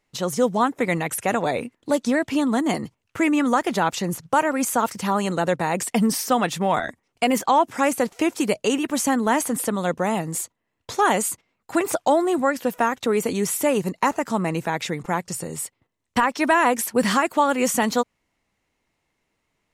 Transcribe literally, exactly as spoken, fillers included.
you'll want for your next getaway, like European linen, premium luggage options, buttery soft Italian leather bags, and so much more. And is all priced at fifty to eighty percent less than similar brands. Plus, Quince only works with factories that use safe and ethical manufacturing practices. Pack your bags with high-quality essentials.